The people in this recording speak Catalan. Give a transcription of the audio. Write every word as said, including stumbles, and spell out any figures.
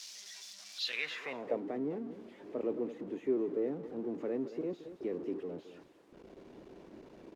Segueix fent campanya per la Constitució Europea en conferències i articles.